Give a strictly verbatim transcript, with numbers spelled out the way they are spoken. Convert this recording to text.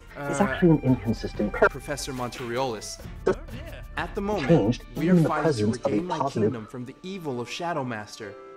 is actually an inconsistent paradigm. Professor Monteriolis. At the moment, we are fighting to regain my kingdom from the evil of Shadow Master.